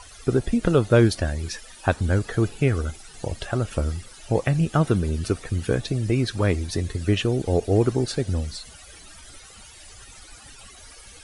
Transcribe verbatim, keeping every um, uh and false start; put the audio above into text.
But the people of those days had no coherer or telephone or any other means of converting these waves into visual or audible signals.